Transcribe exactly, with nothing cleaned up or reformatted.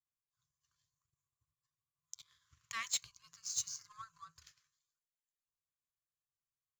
тачки две тысячи седьмой год